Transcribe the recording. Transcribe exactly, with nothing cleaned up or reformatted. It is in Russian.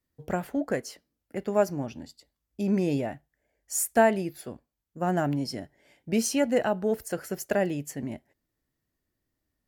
профукать эту возможность, имея столицу в анамнезе, беседы об овцах с австралийцами,